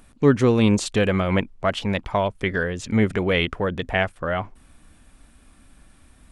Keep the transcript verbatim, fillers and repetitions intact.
Lord Julian stood a moment, watching the tall figure as it moved away toward the taffrail.